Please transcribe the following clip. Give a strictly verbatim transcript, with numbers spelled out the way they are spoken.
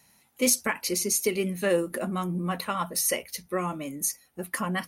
This practice is still in vogue among Madhava sect Brahmins of Karnataka.